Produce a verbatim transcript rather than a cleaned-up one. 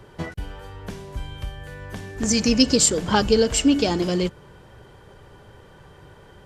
जी TV के show Bhagyalakshmi के आने वाले